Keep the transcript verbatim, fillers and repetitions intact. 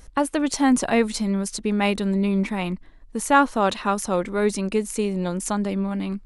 As the return to Overton was to be made on the noon train, the Southard household rose in good season on Sunday morning.